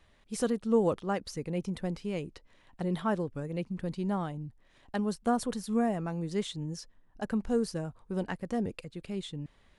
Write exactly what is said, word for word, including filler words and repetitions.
He studied law at Leipzig in eighteen twenty-eight and in Heidelberg in eighteen twenty-nine, and was thus what is rare among musicians, a composer with an academic education.